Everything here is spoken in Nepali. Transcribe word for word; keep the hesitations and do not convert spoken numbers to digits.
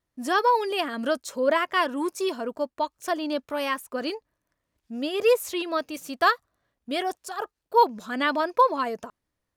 जब उनले हाम्रो छोराका रुचिहरूको पक्ष लिने प्रयास गरिन्, मेरी श्रीमतीसित मेरो चर्को भनाभन पो भयो त।